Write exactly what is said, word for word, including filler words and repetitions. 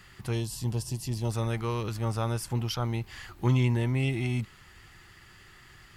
To jest z inwestycji związanego, związane z funduszami unijnymi i